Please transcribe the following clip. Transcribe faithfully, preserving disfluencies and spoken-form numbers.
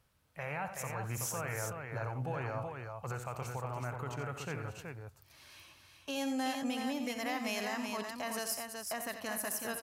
Eljátsza, vagy visszaél, lerombolja az ötvenhatos forradalom erkölcsi örökségét? Én még mindig remélem, hogy ez az ezerkilencszázötven